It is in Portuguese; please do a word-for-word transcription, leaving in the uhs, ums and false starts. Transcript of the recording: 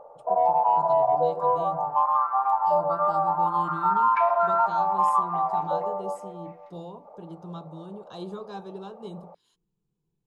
botava boneca dentro. Eu botava a banheirinha, botava assim uma camada desse pó pra ele tomar banho, aí jogava ele lá dentro.